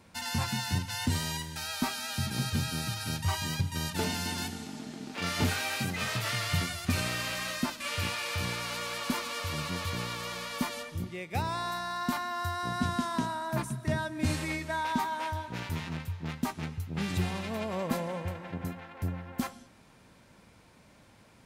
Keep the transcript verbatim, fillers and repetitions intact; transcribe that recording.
Llegaste a mi vida y yo